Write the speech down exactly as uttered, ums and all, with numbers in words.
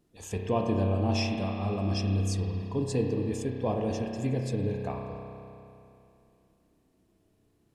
effettuati dalla nascita alla macellazione consentono di effettuare la certificazione del capo.